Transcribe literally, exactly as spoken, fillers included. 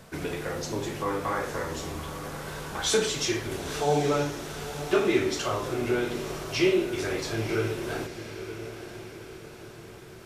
milligrams multiplied by one thousand. I substitute them in the formula. W is twelve hundred, G is eight hundred, and